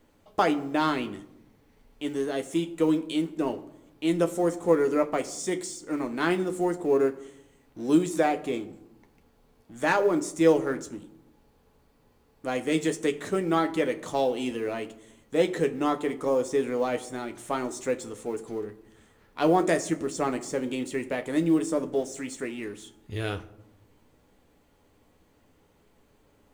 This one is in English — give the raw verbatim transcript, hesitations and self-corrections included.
by nine. In the I think going in no in the fourth quarter they're up by six or no nine in the fourth quarter. Lose that game. That one still hurts me. Like they just they could not get a call either. Like they could not get a call that saves their lives in that like final stretch of the fourth quarter. I want that supersonic seven game series back, and then you would have saw the Bulls three straight years. Yeah.